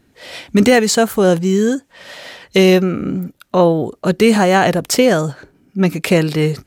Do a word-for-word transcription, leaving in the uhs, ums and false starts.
Men det har vi så fået at vide, øhm, og, og det har jeg adopteret. Man kan kalde det